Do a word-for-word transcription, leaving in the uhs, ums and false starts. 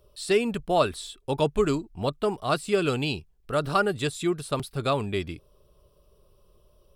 Saint Paul's ఒకప్పుడు మొత్తం ఆసియాలోని ప్రధాన జెస్యూట్ సంస్థగా ఉండేది.